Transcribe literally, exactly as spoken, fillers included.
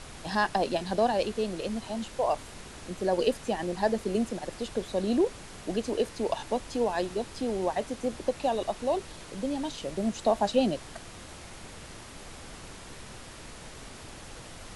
ها يعني هادوّر على إيه تاني؟ لإن الحياة مش بتُقف، أنتِ لو وقفتِ عن الهدف اللي أنتِ ما عرفتيش توصلي له، وجيتِ وقفتِ وأحبطتِ وعيطتِ وقعدتِ تب تبكي على الأطلال، الدنيا ماشية، الدنيا مش هتقف عشانِك.